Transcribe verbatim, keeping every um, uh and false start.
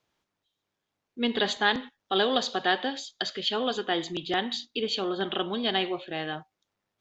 Mentrestant, peleu les patates, esqueixeu-les a talls mitjans i deixeu-les en remull en aigua freda.